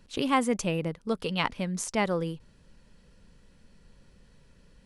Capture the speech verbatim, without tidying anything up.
She hesitated, looking at him steadily.